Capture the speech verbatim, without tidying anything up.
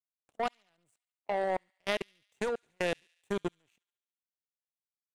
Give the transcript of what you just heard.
plans on adding tilt head to the machine.